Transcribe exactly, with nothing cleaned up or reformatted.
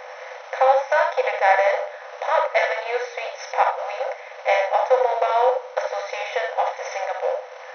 Khalsa Kindergarten, Park Avenue Suites Park Wing, and Automobile Association of Singapore.